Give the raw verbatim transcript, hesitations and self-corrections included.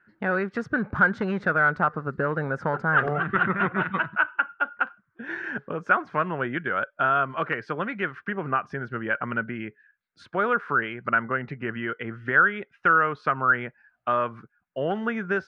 Yeah, we've just been punching each other on top of a building this whole time. Well, it sounds fun the way you do it. Um, okay, so let me give, for people who have not seen this movie yet, I'm going to be spoiler-free, but I'm going to give you a very thorough summary of only this